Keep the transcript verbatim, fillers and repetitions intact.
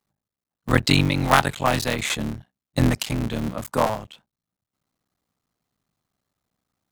redeeming radicalization in the kingdom of God.